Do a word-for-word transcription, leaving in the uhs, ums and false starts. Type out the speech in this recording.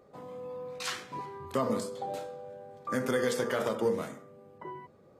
Thomas, entrega esta carta à tua mãe.